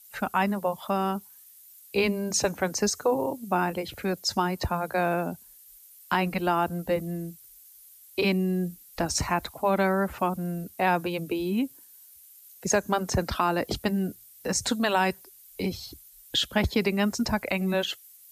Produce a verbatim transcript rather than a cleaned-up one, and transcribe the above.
für eine Woche in San Francisco, weil ich für zwei Tage eingeladen bin in das Headquarter von Airbnb. Wie sagt man, Zentrale? Ich bin, es tut mir leid, ich spreche hier den ganzen Tag Englisch,